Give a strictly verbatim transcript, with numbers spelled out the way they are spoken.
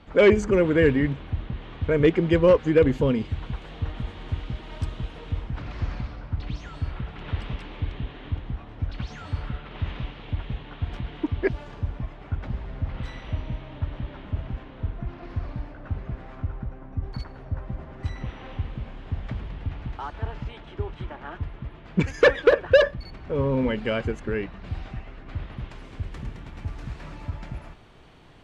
No, he's just going over there, dude. Can I make him give up? Dude, that'd be funny. Oh my gosh, that's great.